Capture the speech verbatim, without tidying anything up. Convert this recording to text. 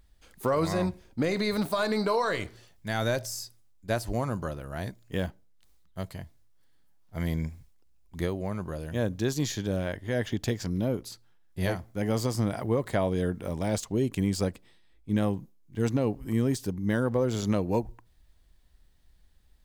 Frozen, wow. maybe even Finding Dory. Now that's that's Warner Brother, right? Yeah. Okay. I mean, go Warner Brother. Yeah, Disney should uh, actually take some notes. Yeah. Like, like I was listening to Will Cal there uh, last week, and he's like, you know, there's no, at least the Mario Brothers, there's no woke